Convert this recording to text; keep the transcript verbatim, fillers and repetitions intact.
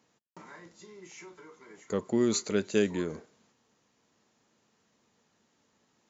какую стратегию